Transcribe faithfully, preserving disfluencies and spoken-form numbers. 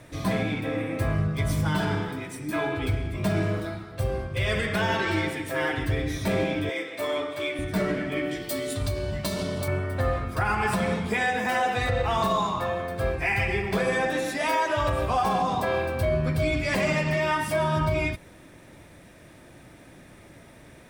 It's fine, it's no big deal. Everybody is a tiny bit shady. The world keeps turning if you please. Promise you can have it all, and in where the shadows fall. But keep your head down, son, keep.